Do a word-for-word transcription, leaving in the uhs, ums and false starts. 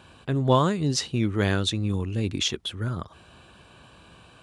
And why is he rousing your ladyship's wrath?